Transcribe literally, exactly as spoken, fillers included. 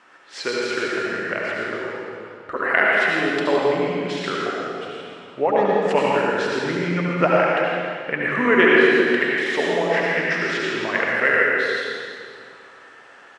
said Sir Henry Baskerville. Perhaps you will tell me, Mister Holmes, what in thunder is the meaning of that, and who it is that takes so much interest in my affairs?